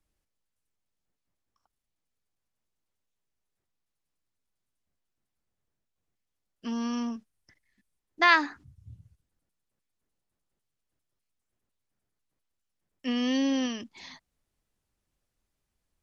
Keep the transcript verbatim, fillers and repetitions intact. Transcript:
嗯，那嗯。